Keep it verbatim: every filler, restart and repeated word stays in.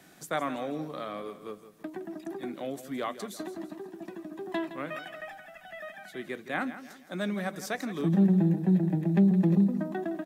Is that on all, uh, the, in all three octaves? Right? So you get it down. And then we have the second loop.